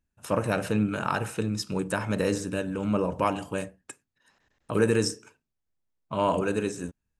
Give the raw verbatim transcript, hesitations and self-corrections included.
اتفرجت على فيلم، عارف فيلم اسمه ايه بتاع احمد عز ده، اللي هم الاربعه الاخوات، اولاد رزق. اه اولاد رزق.